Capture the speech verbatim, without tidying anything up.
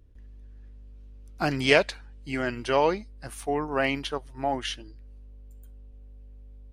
And yet you enjoy a full range of motion.